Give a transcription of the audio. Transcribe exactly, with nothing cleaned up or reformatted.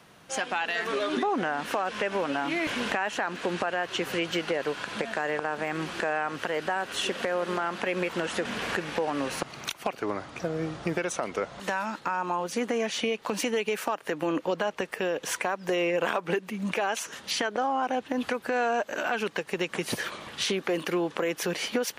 Se pare? Bună, foarte bună. Ca așa am cumpărat și frigiderul pe care îl avem, că am predat și pe urmă am primit nu știu cât bonus. Foarte bună, chiar interesantă. Da, am auzit de ea și consider că e foarte bun. Odată că scap de rablă din casă și a doua oară pentru că ajută cât de cât și pentru prețuri. Eu sper